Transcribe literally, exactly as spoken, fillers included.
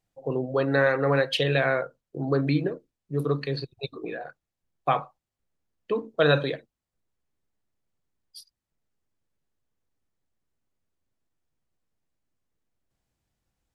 con un buena, una buena chela, un buen vino, yo creo que esa es mi comida. Pam. ¿Tú? ¿Cuál es la tuya?